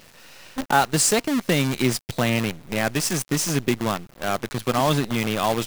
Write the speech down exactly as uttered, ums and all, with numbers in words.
Uh, the second thing is planning. Now, this is this is a big one uh, because when I was at uni, I was